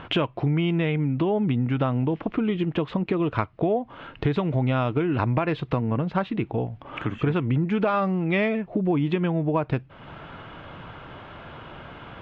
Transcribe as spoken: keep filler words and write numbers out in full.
적 국민의힘도 민주당도 포퓰리즘적 성격을 갖고 대선 공약을 남발했었던 거는 사실이고 그렇죠. 그래서 민주당의 후보 이재명 후보가 됐